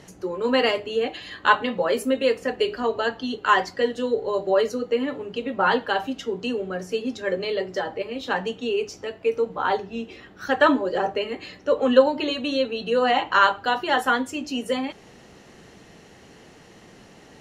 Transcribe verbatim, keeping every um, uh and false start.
दोनों में रहती है। आपने बॉयज में भी अक्सर देखा होगा कि आजकल जो बॉयज होते हैं उनके भी बाल काफी छोटी उम्र से ही झड़ने लग जाते हैं, शादी की एज तक के तो बाल ही खत्म हो जाते हैं। तो उन लोगों के लिए भी ये वीडियो है। आप काफी आसान सी चीजें हैं।